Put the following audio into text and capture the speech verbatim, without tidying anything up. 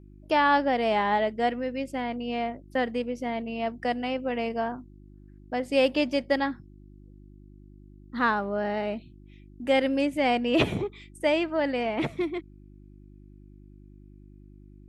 क्या करे यार, गर्मी भी सहनी है, सर्दी भी सहनी है, अब करना ही पड़ेगा। बस ये है कि जितना। हाँ वो है, गर्मी सहनी है। सही बोले हैं।